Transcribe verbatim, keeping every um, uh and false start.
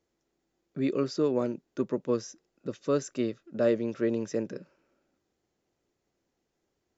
we also want to propose the first cave diving training centre